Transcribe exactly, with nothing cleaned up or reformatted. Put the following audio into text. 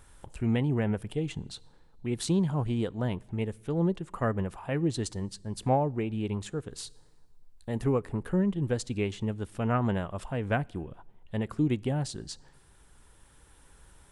Through many ramifications, we have seen how he at length made a filament of carbon of high resistance and small radiating surface, and through a concurrent investigation of the phenomena of high vacua and occluded gases,